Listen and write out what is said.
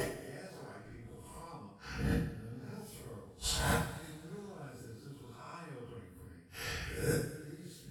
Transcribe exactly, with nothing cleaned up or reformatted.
That's why people follow. And that's what I didn't realize this. This was eye-opening for me.